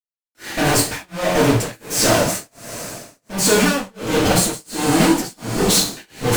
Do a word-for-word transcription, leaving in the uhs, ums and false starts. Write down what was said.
and has power over death itself. And so how do the apostles still lead disciples or